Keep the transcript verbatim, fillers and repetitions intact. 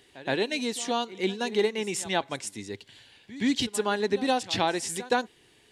Yani Renegade şu an elinden gelen en iyisini yapmak isteyecek. Büyük ihtimalle de biraz çaresizlikten